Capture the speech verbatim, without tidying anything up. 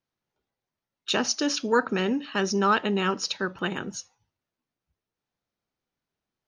Justice Workman has not announced her plans.